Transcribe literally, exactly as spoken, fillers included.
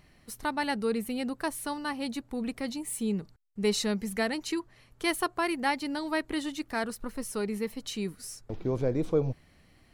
os trabalhadores em educação na rede pública de ensino. Deschamps garantiu que essa paridade não vai prejudicar os professores efetivos. O que houve ali foi um